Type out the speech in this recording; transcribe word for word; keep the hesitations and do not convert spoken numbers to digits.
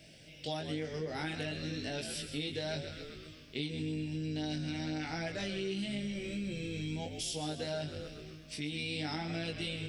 تطلع على الأفئدة إنها عليهم مؤصدة في عمد